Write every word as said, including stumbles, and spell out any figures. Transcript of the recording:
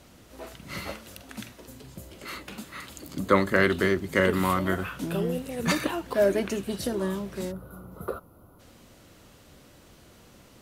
Don't carry the baby, carry the monitor. Go in there, look out, cause they just be chilling. I don't care.